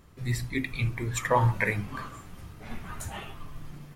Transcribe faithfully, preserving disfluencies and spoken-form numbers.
Turn biscuit into strong drink.